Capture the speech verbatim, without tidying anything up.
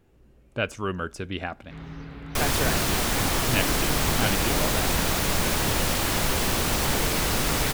That's rumored to be happening. That's right. Next year. How do you feel about that?